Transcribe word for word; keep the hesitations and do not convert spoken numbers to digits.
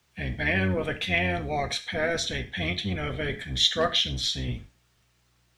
A man with a can walks past a painting of a construction scene.